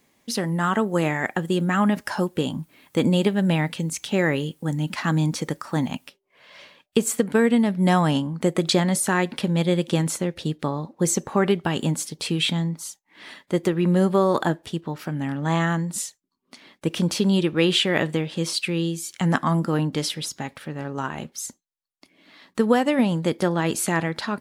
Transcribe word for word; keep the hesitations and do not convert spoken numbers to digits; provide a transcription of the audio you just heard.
are not aware of the amount of coping that Native Americans carry when they come into the clinic. It's the burden of knowing that the genocide committed against their people was supported by institutions, that the removal of people from their lands, the continued erasure of their histories, and the ongoing disrespect for their lives. The weathering that Delight Satter talked